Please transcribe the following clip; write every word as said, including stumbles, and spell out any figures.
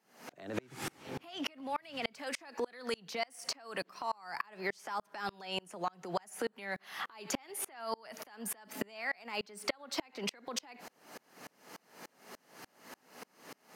Hey, good morning. And a tow truck literally just towed a car out of your southbound lanes along the West Loop near I ten. So thumbs up there. And I just double checked and triple checked.